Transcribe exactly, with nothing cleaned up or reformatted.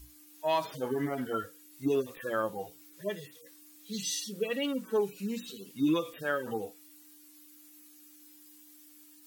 Also, remember, you look terrible. Register. He's sweating profusely. You look terrible.